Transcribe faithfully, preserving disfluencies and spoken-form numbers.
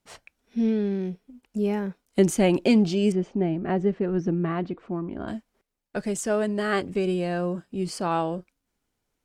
Hmm. Yeah. And saying, in Jesus' name, as if it was a magic formula. Okay, so in that video, you saw